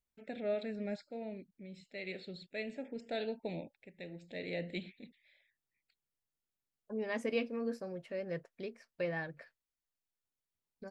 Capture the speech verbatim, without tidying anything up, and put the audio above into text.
Terror es más como misterio, suspenso, justo algo como que te gustaría a ti. A mí una serie que me gustó mucho de Netflix fue Dark.